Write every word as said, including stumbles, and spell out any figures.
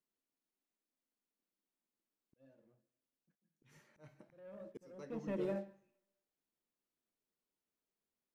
Verlo. Creo, Eso creo está que complicado. sería,